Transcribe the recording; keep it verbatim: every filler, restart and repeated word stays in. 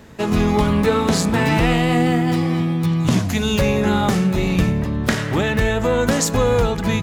Everyone goes mad. You can lean on me whenever this world becomes